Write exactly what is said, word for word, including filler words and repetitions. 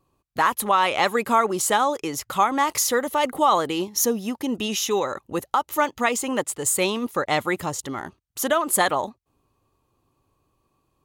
That's why every car we sell is CarMax certified quality, so you can be sure with upfront pricing that's the same for every customer. So don't settle.